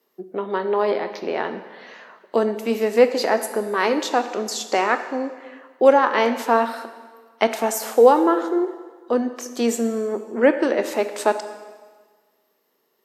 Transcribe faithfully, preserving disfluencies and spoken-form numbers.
und nochmal neu erklären. Und wie wir wirklich als Gemeinschaft uns stärken oder einfach etwas vormachen und diesen Ripple-Effekt vertrauen.